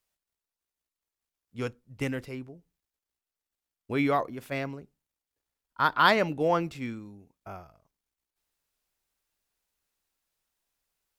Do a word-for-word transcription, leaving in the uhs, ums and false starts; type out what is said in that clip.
your dinner table, where you are with your family. I, I am going to uh,